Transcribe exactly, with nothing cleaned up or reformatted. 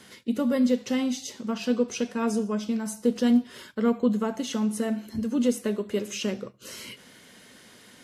I to będzie część Waszego przekazu właśnie na styczeń roku dwa tysiące dwudziestego pierwszego.